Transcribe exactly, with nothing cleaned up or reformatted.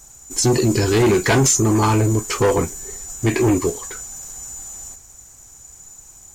sind in der Regel ganz normale Motoren mit Unwucht.